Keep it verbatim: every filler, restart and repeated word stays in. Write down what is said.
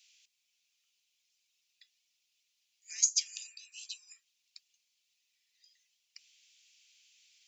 Настя, мне не видео.